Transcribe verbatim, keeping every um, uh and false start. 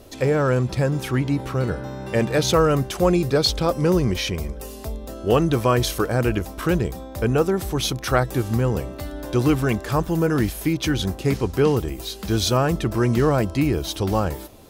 A R M ten three D printer, and S R M twenty desktop milling machine. One device for additive printing, another for subtractive milling, delivering complementary features and capabilities designed to bring your ideas to life.